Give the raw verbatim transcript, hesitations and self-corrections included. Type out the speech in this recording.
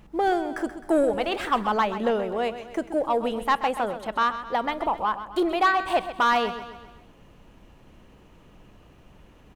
มึงคือกูไม่ได้ทำอะไรเลยเว้ยคือกูเอาวิงแซ่บไปเสิร์ฟใช่ปะแล้วแม่งก็บอกว่ากินไม่ได้เผ็ดไป